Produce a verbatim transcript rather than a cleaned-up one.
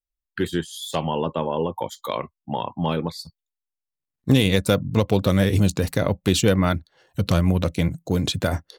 pysy samalla tavalla koskaan ma- maailmassa. Niin, että lopulta ne ihmiset ehkä oppii syömään jotain muutakin kuin sitä